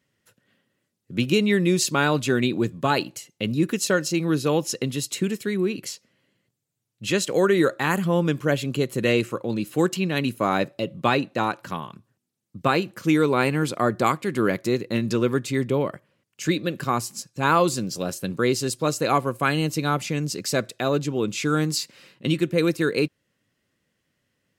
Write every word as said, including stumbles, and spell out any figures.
Begin your new smile journey with Byte, and you could start seeing results in just two to three weeks. Just order your at-home impression kit today for only fourteen ninety-five at byte dot com. Byte clear aligners are doctor-directed and delivered to your door. Treatment costs thousands less than braces, plus they offer financing options, accept eligible insurance, and you could pay with your H